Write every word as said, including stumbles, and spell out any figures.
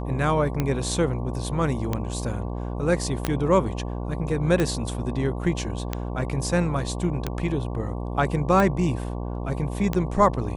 And now I can get a servant with this money, you understand. Alexei Fyodorovich, I can get medicines for the dear creatures. I can send my student to Petersburg. I can buy beef. I can feed them properly.